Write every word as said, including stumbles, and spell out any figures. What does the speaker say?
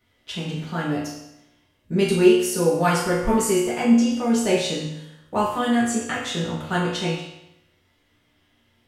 changing climate. Midweek saw widespread promises to end deforestation while financing action on climate change.